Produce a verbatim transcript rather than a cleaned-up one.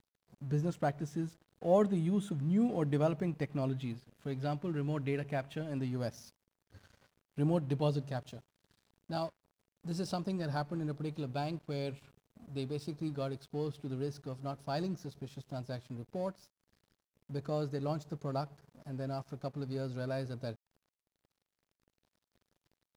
business practices, or the use of new or developing technologies. For example, remote data capture in the U S, remote deposit capture. Now, this is something that happened in a particular bank where they basically got exposed to the risk of not filing suspicious transaction reports because they launched the product and then after a couple of years realized that that